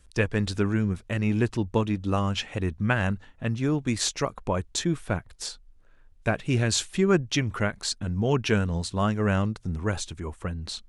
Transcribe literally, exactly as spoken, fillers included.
Step into the room of any little-bodied, large-headed man, and you'll be struck by two facts: that he has fewer gimcracks and more journals lying around than the rest of your friends,